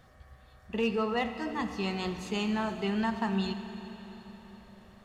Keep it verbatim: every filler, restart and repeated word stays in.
Rigoberto nació en el seno de una familia